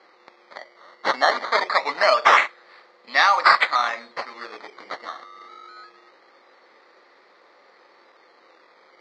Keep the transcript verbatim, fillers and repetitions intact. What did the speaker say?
So now you've heard a couple notes. Now it's time to really get things done.